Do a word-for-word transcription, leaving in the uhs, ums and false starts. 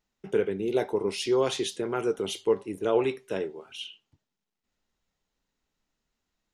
i prevenir la corrosió a sistemes de transport hidràulic d'aigües.